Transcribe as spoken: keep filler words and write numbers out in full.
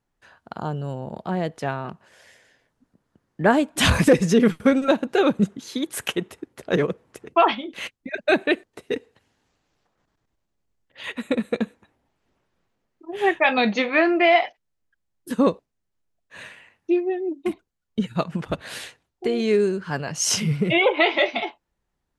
あの、あやちゃん、ライターで自分の頭に火つけてたよってはい。言われて、まさかの自分で、そう、自分で。やばっていう話。ええ